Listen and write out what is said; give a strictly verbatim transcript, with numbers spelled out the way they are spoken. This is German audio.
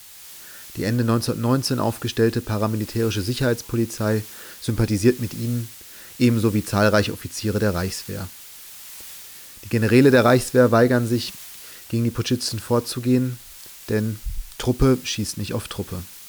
Die Ende neunzehnhundertneunzehn aufgestellte paramilitärische Sicherheitspolizei sympathisiert mit ihnen, ebenso wie zahlreiche Offiziere der Reichswehr. Die Generäle der Reichswehr weigern sich, gegen die Putschisten vorzugehen, denn Truppe schießt nicht auf Truppe.